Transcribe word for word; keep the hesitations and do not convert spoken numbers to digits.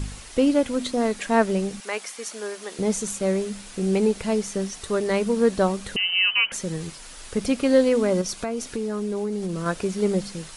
speed at which they are traveling makes this movement necessary in many cases to enable the dog to avoid accident, particularly where the space beyond the winning mark is limited.